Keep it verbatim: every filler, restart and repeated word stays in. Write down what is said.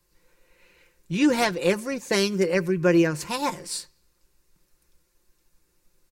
You have everything that everybody else has.